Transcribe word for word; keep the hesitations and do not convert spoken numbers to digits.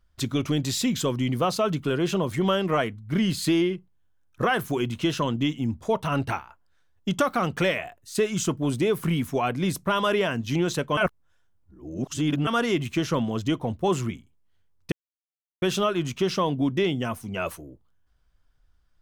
Article twenty-six of the Universal Declaration of Human Rights gree say right for education dey importanter. E talk and clear say e suppose dey free for at least primary and junior secondary. Primary education must dey compulsory. Professional education go dey nyafu nyafu.